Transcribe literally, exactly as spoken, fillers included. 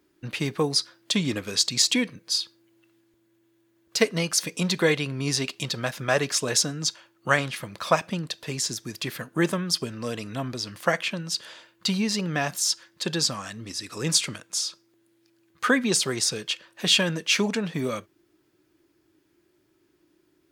pupils to university students. Techniques for integrating music into mathematics lessons range from clapping to pieces with different rhythms when learning numbers and fractions, to using maths to design musical instruments. Previous research has shown that children who are